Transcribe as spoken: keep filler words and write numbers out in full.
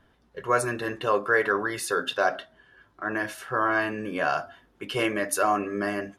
It wasn't until greater research that Ornithorhynchia became its own man-